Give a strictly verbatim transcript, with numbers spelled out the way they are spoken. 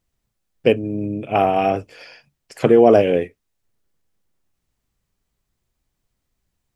เป็นอ่าเขาเรียกว่าอะไรเอ่ย